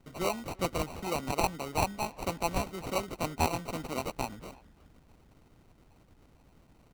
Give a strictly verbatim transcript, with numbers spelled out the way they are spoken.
Gent que creixien a banda i banda, centenars d'ocells cantaren sense descans.